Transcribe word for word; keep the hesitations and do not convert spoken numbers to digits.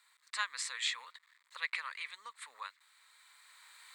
Time is so short that I cannot even look for one.